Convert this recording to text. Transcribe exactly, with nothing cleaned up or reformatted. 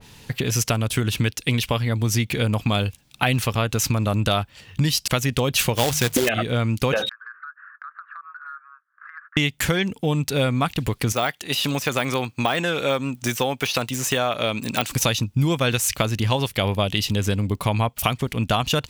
ist es dann natürlich mit englischsprachiger Musik äh, nochmal einfacher, dass man dann da nicht quasi Deutsch voraussetzt, ja, wie ähm, Deutsch. Köln und äh, Magdeburg gesagt. Ich muss ja sagen, so meine ähm, Saison bestand dieses Jahr ähm, in Anführungszeichen nur, weil das quasi die Hausaufgabe war, die ich in der Sendung bekommen habe. Frankfurt und Darmstadt.